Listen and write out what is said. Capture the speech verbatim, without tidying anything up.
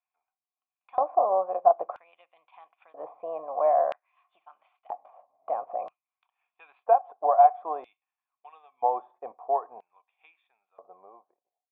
Tell us a little bit about the creative intent for the scene where he's on the steps dancing. Yeah, the steps were actually one of the most important locations of the movie.